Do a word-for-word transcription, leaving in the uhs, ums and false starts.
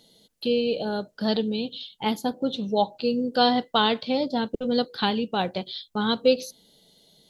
के अ, घर में ऐसा कुछ वॉकिंग का है पार्ट है जहाँ पे मतलब खाली पार्ट है, वहां पे एक